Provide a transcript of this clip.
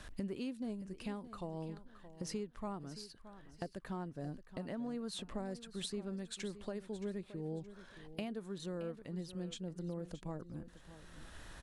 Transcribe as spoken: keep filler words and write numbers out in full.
In the evening, the Count called, as he had promised, at the convent, and Emily was surprised to perceive a mixture of playful ridicule and of reserve in his mention of the north apartment.